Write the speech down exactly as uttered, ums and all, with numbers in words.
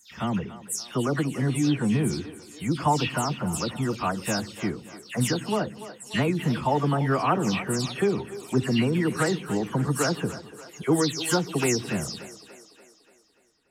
Comedy, celebrity interviews, or news, you call the shots on What's in Your Podcast too. And guess what? Now you can call them on your auto insurance too, with the Name Your Price tool from Progressive. It works just the way it sounds.